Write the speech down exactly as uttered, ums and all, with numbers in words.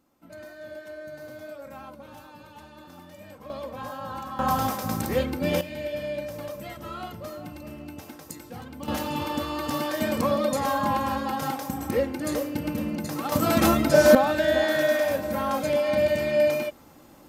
Solid.